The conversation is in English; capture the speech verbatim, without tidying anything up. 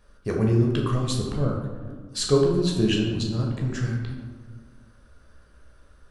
Yet when he looked across the park, the scope of his vision was not contracted.